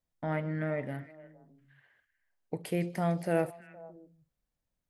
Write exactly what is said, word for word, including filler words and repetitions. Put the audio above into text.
Aynen öyle. O Cape Town taraf